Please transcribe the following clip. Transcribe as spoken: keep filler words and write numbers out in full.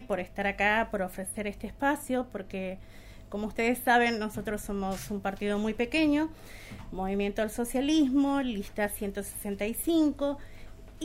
por estar acá, por ofrecer este espacio, porque como ustedes saben, nosotros somos un partido muy pequeño, Movimiento al Socialismo, lista ciento sesenta y cinco,